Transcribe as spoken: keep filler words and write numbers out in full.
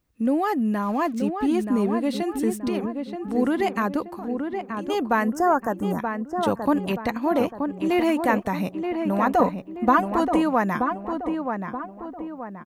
ᱱᱚᱶᱟ ᱱᱟᱶᱟ ᱡᱤ P S navigation system ᱵᱩᱨᱩ ᱨᱮ ᱟᱫᱚᱜ ᱠᱷᱚᱱ ᱤᱧᱮ ᱵᱟᱧᱪᱟᱣ ᱟᱠᱟᱫᱤᱧᱟ ᱡᱚᱠᱷᱚᱱ ᱮᱴᱟᱜ ᱦᱚᱲᱮ ᱞᱟᱹᱲᱦᱟᱹᱭ ᱠᱟᱱ ᱛᱟᱦᱮᱸ ᱾ ᱱᱚᱶᱟ ᱫᱚ ᱵᱟᱝ ᱯᱟᱹᱛᱭᱟᱹᱣ ᱟᱱᱟᱜ ᱾